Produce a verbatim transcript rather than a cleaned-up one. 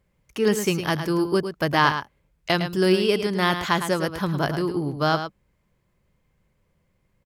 ꯁ꯭ꯀꯤꯜꯁꯤꯡ ꯑꯗꯨ ꯎꯠꯄꯗ ꯑꯦꯝꯄ꯭ꯂꯣꯌꯤ ꯑꯗꯨꯅ ꯊꯥꯖꯕ ꯊꯝꯕ ꯑꯗꯨ ꯎꯕ